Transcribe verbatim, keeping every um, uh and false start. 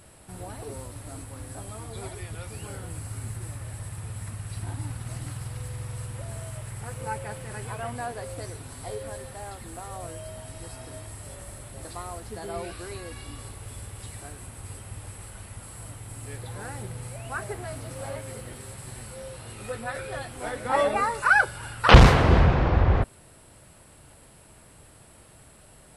Like I said, I, I don't know. They said it's eight hundred thousand dollars just to demolish that old bridge. So. Right. Why couldn't they just let it? It wouldn't hurt nothing. There it goes. Oh!